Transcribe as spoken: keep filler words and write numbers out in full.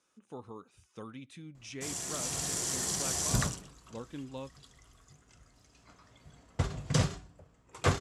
for her thirty-two J press. Larkin Love